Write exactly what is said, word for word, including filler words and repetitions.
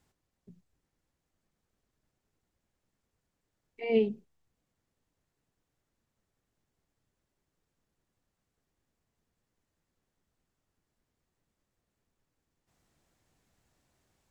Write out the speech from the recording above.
Ey,